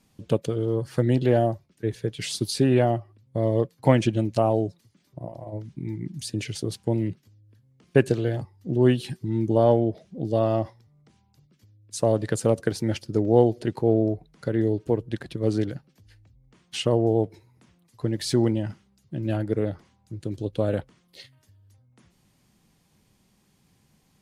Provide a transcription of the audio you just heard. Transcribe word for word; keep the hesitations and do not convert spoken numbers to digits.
toată familia trei fete și soția, uh, coincidental, uh, sincer să spun, fetele lui îmblau la sala de căsărat care se numește The Wall, tricou care eu îl port de câteva zile. Așa o conexiune neagră întâmplătoare.